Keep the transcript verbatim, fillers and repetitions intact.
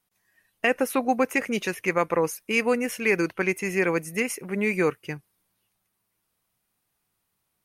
Это сугубо технический вопрос, и его не следует политизировать здесь, в Нью-Йорке.